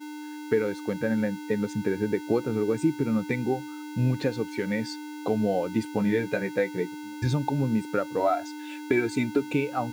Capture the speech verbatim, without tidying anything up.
pero descuentan en, la, en los intereses de cuotas o algo así, pero no tengo muchas opciones como disponibles de tarjeta de crédito. Esas son como mis preaprobadas, pero siento que aunque